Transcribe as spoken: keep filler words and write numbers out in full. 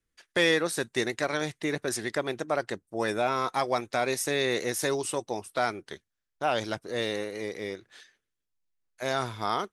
pero se tiene que revestir específicamente para que pueda aguantar ese, ese uso constante. ¿Sabes? La- eh, eh, el- eh, ajá,